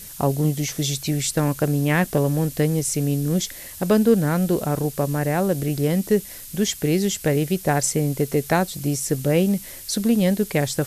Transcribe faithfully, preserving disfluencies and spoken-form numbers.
Alguns dos fugitivos estão a caminhar pela montanha seminus, abandonando a roupa amarela brilhante dos presos para evitar serem detectados, disse Bain, sublinhando que esta